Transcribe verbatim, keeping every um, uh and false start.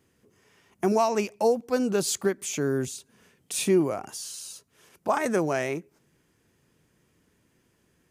and while he opened the scriptures to us. By the way,